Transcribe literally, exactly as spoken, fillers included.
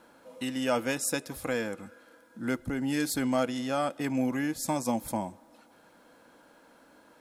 Il y avait sept frères. Le premier se maria et mourut sans enfant.